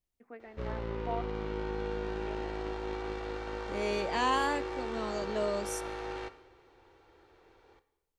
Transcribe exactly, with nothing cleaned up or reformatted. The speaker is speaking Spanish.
juega en la mod. Eh, ah, como los